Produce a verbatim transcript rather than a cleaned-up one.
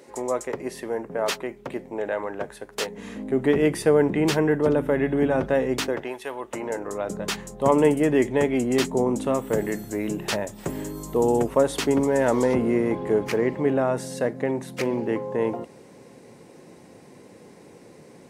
देखूंगा कि इस इवेंट पे आपके कितने डायमंड लग सकते हैं, क्योंकि एक सेवनटीन हंड्रेड वाला फेडेड व्हील आता है, एक थर्टीन से फोर्टीन हंड्रेड आता है। तो हमने ये देखना है कि ये कौन सा फेडेड व्हील है। तो फर्स्ट स्पिन में हमें ये एक क्रेट मिला, सेकंड स्पिन देखते हैं।